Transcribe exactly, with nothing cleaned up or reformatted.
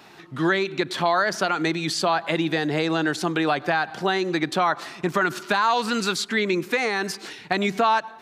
great guitarists. I don't, maybe you saw Eddie Van Halen or somebody like that playing the guitar in front of thousands of screaming fans, and you thought,